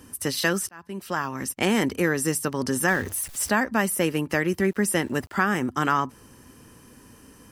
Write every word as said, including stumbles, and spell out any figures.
to show-stopping flowers and irresistible desserts. Start by saving thirty-three percent with Prime on all